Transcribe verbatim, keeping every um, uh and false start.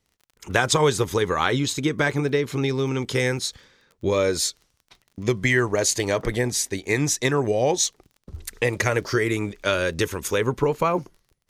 that's always the flavor I used to get back in the day from the aluminum cans, was the beer resting up against the ins, inner walls and kind of creating a different flavor profile.